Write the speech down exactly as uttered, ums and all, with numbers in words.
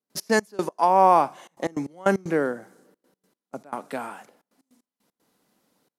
a sense of awe and wonder about God.